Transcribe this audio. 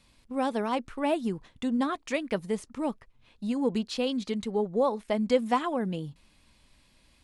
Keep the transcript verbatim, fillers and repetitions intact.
"Brother, I pray you, do not drink of this brook. You will be changed into a wolf and devour me."